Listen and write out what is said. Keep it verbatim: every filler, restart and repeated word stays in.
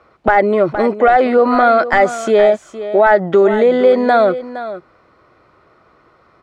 Banyo nkura yoma asie wa dolele na